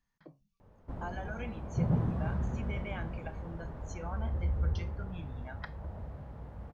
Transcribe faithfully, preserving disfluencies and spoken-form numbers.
Alla loro iniziativa si deve anche la fondazione del progetto Mielina.